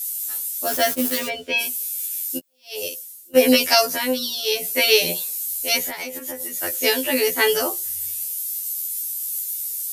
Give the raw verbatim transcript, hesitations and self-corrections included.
O sea, simplemente me, me, me causa a mí ese, esa, esa satisfacción regresando.